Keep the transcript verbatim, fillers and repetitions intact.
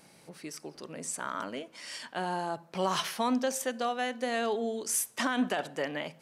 u fiskulturnoj sali, plafon da se dovede u standarde neke.